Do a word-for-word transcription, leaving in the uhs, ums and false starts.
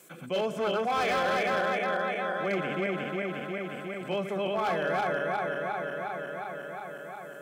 Both require waiting, waiting, waiting, waiting, waiting. Both require